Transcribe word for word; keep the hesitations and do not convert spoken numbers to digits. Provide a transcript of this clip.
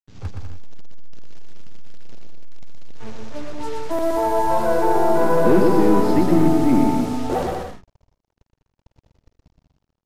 This is C T V.